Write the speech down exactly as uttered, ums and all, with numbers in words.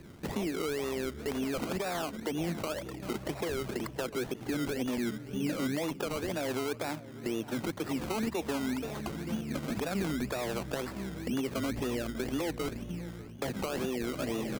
Sí, eh, en la primera tendencia justicia se está proyectando en el Movistar Arena de Bogotá, de concierto sinfónico con grandes invitados, los cuales venir esta noche Andrés López, el padre